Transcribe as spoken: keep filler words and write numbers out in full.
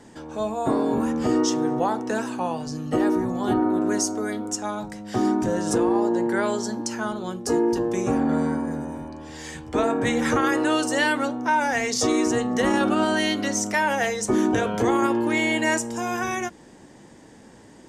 Oh, she would walk the halls and everyone would whisper and talk, 'cause all the girls in town wanted to be her. But behind those emerald eyes, she's a devil in disguise, the prom queen has played.